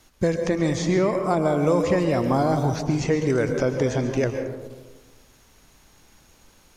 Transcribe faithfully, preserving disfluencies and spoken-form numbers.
Perteneció a la logia llamada Justicia y Libertad de Santiago.